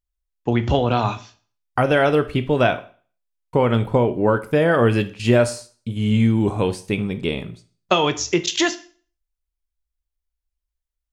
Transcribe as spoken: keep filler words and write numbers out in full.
but we pull it off. Are there other people that quote unquote work there, or is it just you hosting the games? Oh, it's it's just